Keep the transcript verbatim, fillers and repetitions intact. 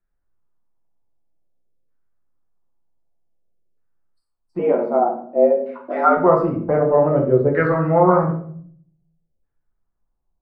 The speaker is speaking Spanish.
Sí, o sea, es, es algo así, pero por lo menos yo sé que son modas.